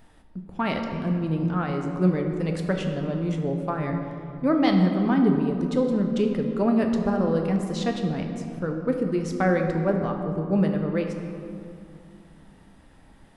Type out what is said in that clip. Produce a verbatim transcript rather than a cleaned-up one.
Quiet and unmeaning eyes glimmered with an expression of unusual fire. Your men have reminded me of the children of Jacob going out to battle against the Shechemites for wickedly aspiring to wedlock with a woman of a race